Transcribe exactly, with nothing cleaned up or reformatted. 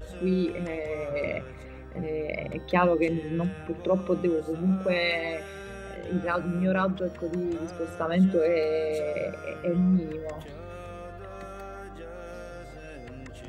Qui è, è, è chiaro che non, purtroppo devo comunque, il, il mio raggio ecco, di, di spostamento è, è, è minimo.